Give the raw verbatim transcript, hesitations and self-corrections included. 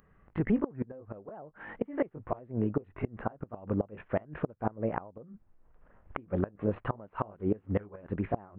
To people who know her well, it is a surprisingly good tintype of our beloved friend for the family album. The relentless Thomas Hardy is nowhere to be found.